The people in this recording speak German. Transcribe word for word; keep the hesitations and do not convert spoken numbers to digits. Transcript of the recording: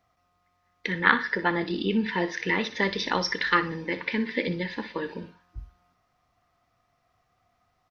Danach gewann er die ebenfalls gleichzeitig ausgetragenen Wettkämpfe in der Verfolgung.